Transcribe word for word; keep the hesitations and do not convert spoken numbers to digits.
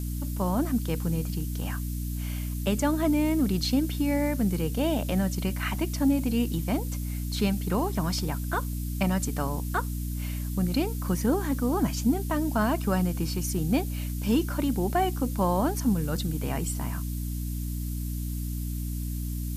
쿠폰 함께 보내드릴게요. 애정하는 우리 지엠피어 분들에게 에너지를 가득 전해드릴 이벤트 지엠피로 영어 실력 업, 에너지도 업! 오늘은 고소하고 맛있는 빵과 교환해 드실 수 있는 베이커리 모바일 쿠폰 선물로 준비되어 있어요.